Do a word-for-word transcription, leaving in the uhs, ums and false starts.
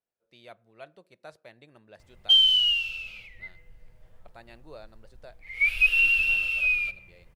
tiap bulan tuh kita spending enam belas juta. Nah, pertanyaan gue, enam belas juta itu gimana cara kita ngebiayain?